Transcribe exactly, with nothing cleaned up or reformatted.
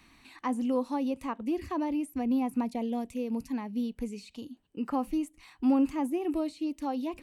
از لوح‌های تقدیر خبری است و نی از مجلات متنوع پزشکی. کافی است منتظر باشید تا یک